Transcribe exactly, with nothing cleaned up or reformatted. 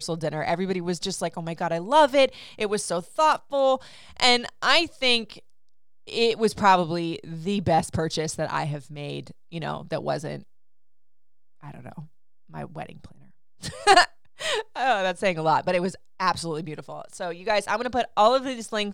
dinner. Everybody was just like, oh my God, I love it. It was so thoughtful. And I think it was probably the best purchase that I have made, you know, that wasn't, I don't know, my wedding planner. Oh, that's saying a lot, but it was absolutely beautiful. So you guys, I'm going to put all of these links